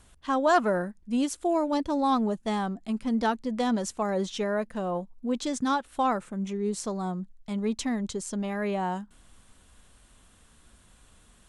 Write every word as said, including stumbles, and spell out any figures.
However, these four went along with them and conducted them as far as Jericho, which is not far from Jerusalem, and returned to Samaria.